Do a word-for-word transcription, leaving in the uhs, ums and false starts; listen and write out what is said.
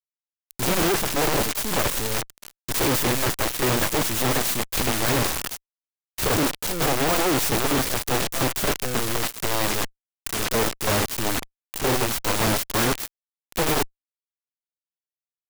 你如果是说我的七百多，这个时候呢，导致了我只觉得是这个原因。所以，这个我有时候呢，在这个这个这个这个关系，这个什么，这个。